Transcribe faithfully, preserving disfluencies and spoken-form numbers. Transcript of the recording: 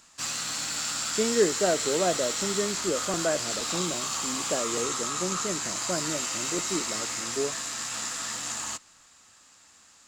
今日在国外的清真寺换拜塔的功能已改为人工现场换面传播器来传播。